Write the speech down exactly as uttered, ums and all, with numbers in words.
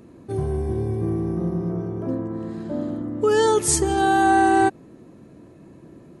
We'll turn